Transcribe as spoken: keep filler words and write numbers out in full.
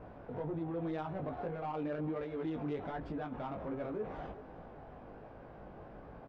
பகுதி முழுமையாக பக்தர்களால் நிரம்பி வழியக்கூடிய காட்சி தான் காணப்படுகிறது.